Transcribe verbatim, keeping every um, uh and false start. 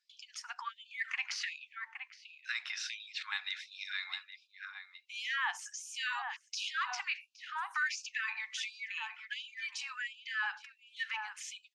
into the Global Marketing Show. Thank you so much, Wendy, for having me. Yes. So, talk to me first about your journey. How did you end up living in Singapore?